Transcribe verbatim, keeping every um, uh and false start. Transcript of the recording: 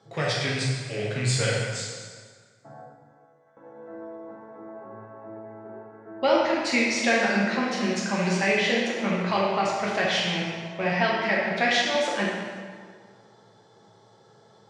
questions or concerns. Welcome to Stoma and Continence Conversations from Coloplast Professional, where healthcare professionals and